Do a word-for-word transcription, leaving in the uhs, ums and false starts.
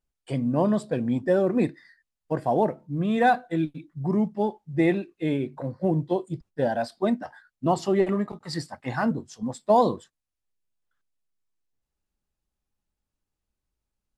que no nos permite dormir. Por favor, mira el grupo del eh, conjunto y te darás cuenta. No soy el único que se está quejando, somos todos.